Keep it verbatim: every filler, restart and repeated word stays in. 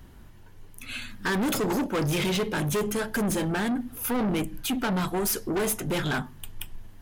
Un autre groupe dirigé par Dieter Kunzelmann fonde les Tupamaros West Berlin.